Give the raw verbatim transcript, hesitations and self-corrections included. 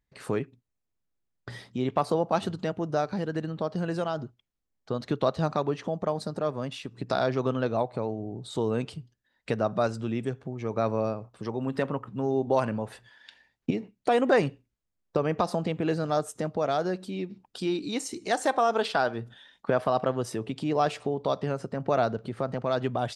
que foi. E ele passou uma parte do tempo da carreira dele no Tottenham lesionado. Tanto que o Tottenham acabou de comprar um centroavante, tipo, que tá jogando legal, que é o Solanke, que é da base do Liverpool, jogava, jogou muito tempo no, no Bournemouth. E tá indo bem. Também passou um tempo lesionado essa temporada, que, que esse, essa é a palavra-chave que eu ia falar pra você. O que que lascou o Tottenham essa temporada? Porque foi uma temporada de baixo